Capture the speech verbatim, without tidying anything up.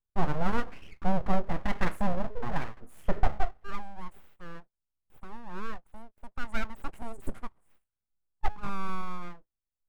Olha, com contratação muito barata. Olha só. Sim, ó, que pesada essa crítica.